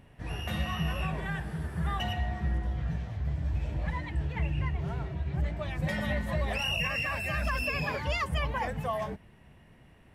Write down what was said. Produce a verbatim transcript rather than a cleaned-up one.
先走。